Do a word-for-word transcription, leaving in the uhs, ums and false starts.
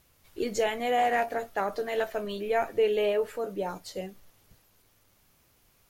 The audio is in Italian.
Il genere era trattato nella famiglia delle Euforbiaceae.